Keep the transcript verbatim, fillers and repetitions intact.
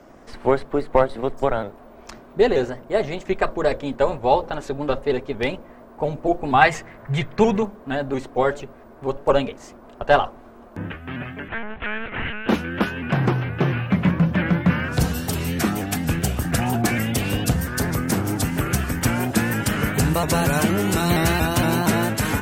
Se fosse pro Esporte Votuporanga. Beleza, e a gente fica por aqui então, volta na segunda-feira que vem com um pouco mais de tudo, né, do esporte votuporanguense. Até lá!